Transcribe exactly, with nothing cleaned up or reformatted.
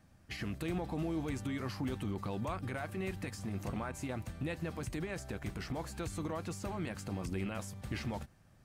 Šimtai mokomųjų vaizdo įrašų lietuvių kalba, grafinė ir tekstinė informacija. Net nepastebėsite, kaip išmoksite sugroti savo mėgstamas dainas. Išmokti